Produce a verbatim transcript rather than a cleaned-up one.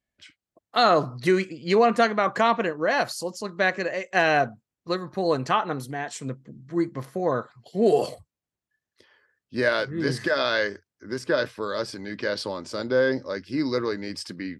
Oh, do you want to talk about competent refs? Let's look back at uh, Liverpool and Tottenham's match from the week before. Whoa. Yeah, this guy, this guy for us in Newcastle on Sunday, like he literally needs to be